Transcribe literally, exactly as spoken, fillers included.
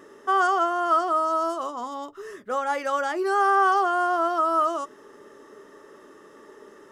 ロライロライラ